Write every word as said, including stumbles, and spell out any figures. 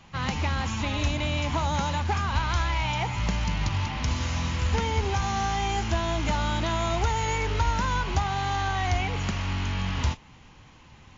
I can't see any on a prize. Sweet lies are gone away my mind.